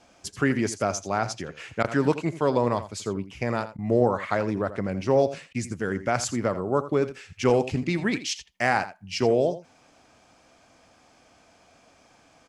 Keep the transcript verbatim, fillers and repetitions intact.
previous best last year. Now, if you're looking for a loan officer, we cannot more highly recommend Joel. He's the very best we've ever worked with. Joel can be reached at Joel